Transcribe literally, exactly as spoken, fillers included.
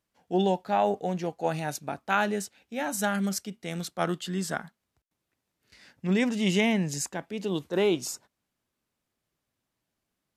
o local onde ocorrem as batalhas e as armas que temos para utilizar. No livro de Gênesis, capítulo três,